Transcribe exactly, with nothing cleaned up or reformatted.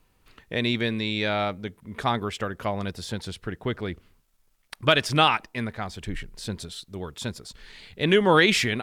And even the uh, the Congress started calling it the census pretty quickly. But it's not in the Constitution, census, the word census. Enumeration,